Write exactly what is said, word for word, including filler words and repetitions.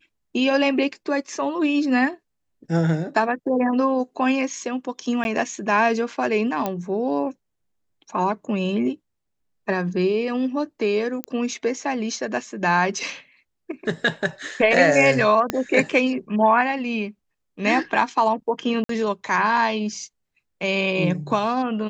E eu lembrei que tu é de São Luís, né? Aham. Tava querendo conhecer um pouquinho aí da cidade. Eu falei, não, vou falar com ele para ver um roteiro com um especialista da cidade. Quem É, melhor do que quem mora ali, né? Para falar um pouquinho dos locais, é, sim. quando